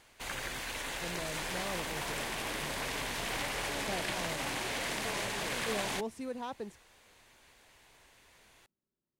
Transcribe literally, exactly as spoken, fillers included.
And then now I'm going to but, um, you know, we'll see what happens.